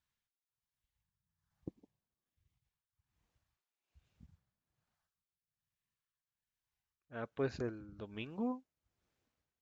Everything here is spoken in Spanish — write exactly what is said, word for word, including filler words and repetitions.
Ah, pues el domingo.